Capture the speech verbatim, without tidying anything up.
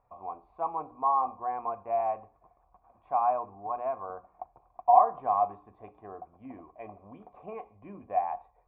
ones. Someone's mom, grandma, dad, child, whatever. Our job is to take care of you, and we can't do that